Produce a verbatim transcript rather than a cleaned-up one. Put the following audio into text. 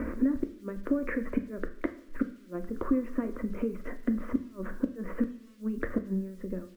Nothing my fortress to Europe like the queer sights and tastes and smells of those three weeks seven years ago.